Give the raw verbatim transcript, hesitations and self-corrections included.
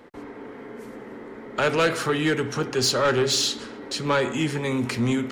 I'd like for you to put this artist to my evening commute